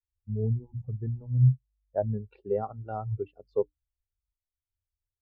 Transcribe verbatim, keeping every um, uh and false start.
Ammoniumverbindungen werden in Kläranlagen durch Adsorption